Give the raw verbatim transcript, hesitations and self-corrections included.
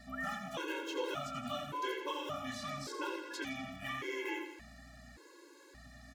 Financial Monday, nineteen eighty.